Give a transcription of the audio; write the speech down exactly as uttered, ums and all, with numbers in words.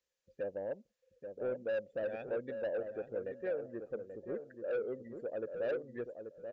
sehr warm. Und ähm, seine ja, Freundin war auf der Toilette und wir kommen zurück, äh, irgendwie so alle drei und wir alle drei